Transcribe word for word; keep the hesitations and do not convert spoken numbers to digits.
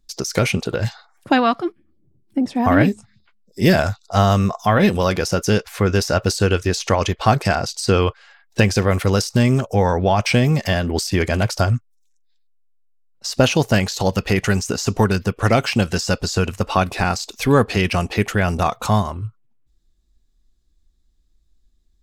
discussion today. Quite welcome. Thanks for having me. All right. Me. Yeah. Um, all right. Well, I guess that's it for this episode of the Astrology Podcast. So thanks everyone for listening or watching, and we'll see you again next time. Special thanks to all the patrons that supported the production of this episode of the podcast through our page on patreon dot com.